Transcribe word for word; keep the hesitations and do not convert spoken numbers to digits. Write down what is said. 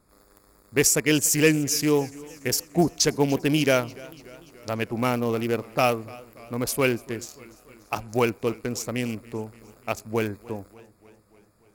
Ves aquel silencio, escucha cómo te mira. Dame tu mano de libertad, no me sueltes. Has vuelto al pensamiento, has vuelto.